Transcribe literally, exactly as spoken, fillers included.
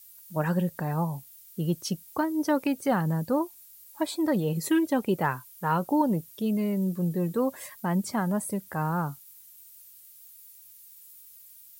뭐라 그럴까요? 이게 직관적이지 않아도 훨씬 더 예술적이다라고 느끼는 분들도 많지 않았을까.